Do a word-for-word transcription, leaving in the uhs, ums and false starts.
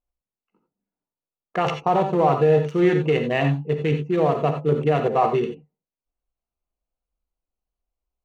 Gall paratoadau trwy'r gemau effeithio ar ddatblygiad y babi.